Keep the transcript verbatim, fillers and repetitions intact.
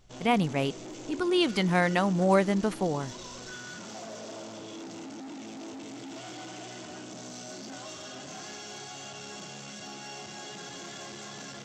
At any rate, he believed in her no more than before.